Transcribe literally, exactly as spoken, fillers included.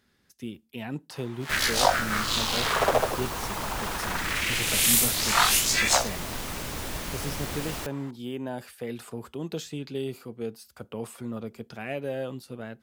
Die Ernte liegt dort, nennt man das, bei vierzig Prozent, also bei über vierzig Prozent. Das ist natürlich dann je nach Feldfrucht unterschiedlich, ob jetzt Kartoffeln oder Getreide und so weiter.